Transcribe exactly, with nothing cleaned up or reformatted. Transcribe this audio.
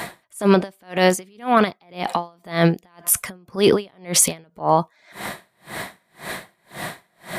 some of the photos. If you don't want to edit all of them, that's completely understandable.